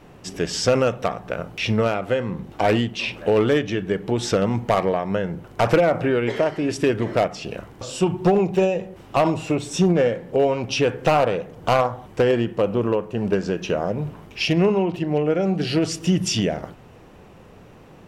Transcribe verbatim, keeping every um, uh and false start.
este sănătatea și noi avem aici o lege depusă în Parlament. A treia prioritate este educația. Sub puncte am susține o încetare a tăierii pădurilor timp de zece ani și, nu în ultimul rând, justiția.